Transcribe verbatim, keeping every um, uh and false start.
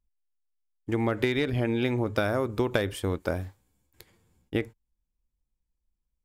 जो material handling होता है वो दो टाइप से होता है। एक